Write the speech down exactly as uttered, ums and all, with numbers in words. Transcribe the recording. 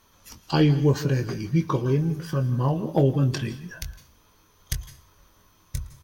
Aigua freda i vi calent fan mal al ventrell.